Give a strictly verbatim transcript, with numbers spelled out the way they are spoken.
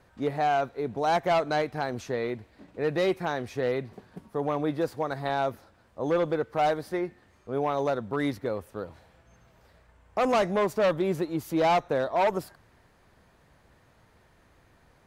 You have a blackout nighttime shade and a daytime shade for when we just want to have a little bit of privacy and we want to let a breeze go through. Unlike most R Vs that you see out there, all the